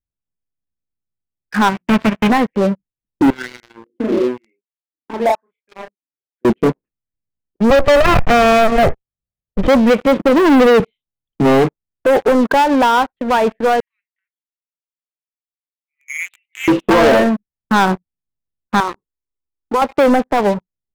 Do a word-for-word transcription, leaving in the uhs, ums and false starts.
हाँ, क्या करते हैं ना इसलिए। वो तो ना अ, जो ब्रिटिश थे ना अंग्रेज, तो उनका लास्ट वाइसरॉय। हाँ हाँ, बहुत फेमस था वो।